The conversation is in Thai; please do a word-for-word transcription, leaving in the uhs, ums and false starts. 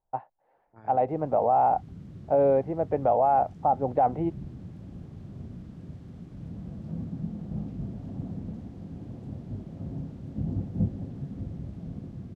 อะใช่อะไรที่มันแบบว่าเออที่มันเป็นแบบว่าความทรงจำที่